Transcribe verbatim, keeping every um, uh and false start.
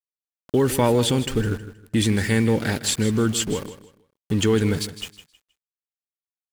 or follow us on Twitter using the handle at snowbirdswo. Enjoy the message.